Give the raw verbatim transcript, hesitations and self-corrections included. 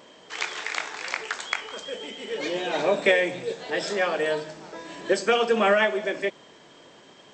Yeah, okay. I see how it is. This fellow to my right, we've been picking.